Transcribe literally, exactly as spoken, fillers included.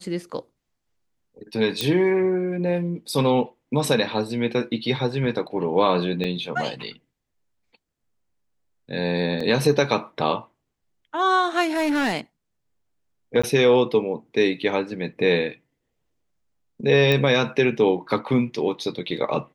ですか？えっとね、じゅうねん、その、まさに始めた、生き始めた頃は、じゅうねん以上はい。前に、えー痩せたかった。ああ、はいはいはい。痩せようと思って生き始めて、で、まあ、やってるとガクンと落ちた時があっ